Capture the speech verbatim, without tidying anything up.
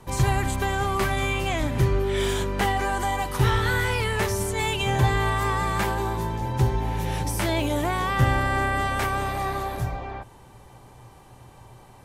Church bell ringing, better than a choir. Sing it out, sing it out.